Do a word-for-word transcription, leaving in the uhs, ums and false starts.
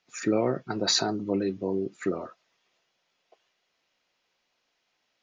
floor and a sand volleyball floor.